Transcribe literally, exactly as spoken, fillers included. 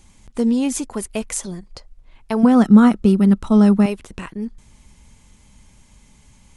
The music was excellent, and well it might be when Apollo waved the baton.